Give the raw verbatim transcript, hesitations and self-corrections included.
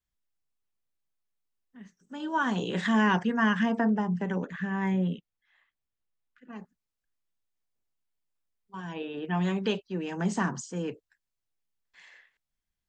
ไม่ไหวค่ะพี่มาร์คให้แบมแบมกระโดดให้พี่มาร์คไหวน้องยังเด็กอยู่ยังไม่สามสิบ